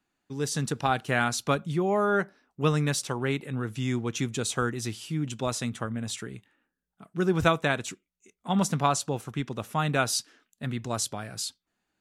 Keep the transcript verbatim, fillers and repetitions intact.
listen to podcasts, but your willingness to rate and review what you've just heard is a huge blessing to our ministry. Uh, really, without that, it's almost impossible for people to find us and be blessed by us.